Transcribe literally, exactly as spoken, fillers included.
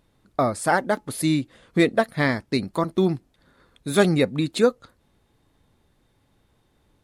ở xã Đắc Bờ Si, huyện Đắc Hà, tỉnh Kon Tum. Doanh nghiệp đi trước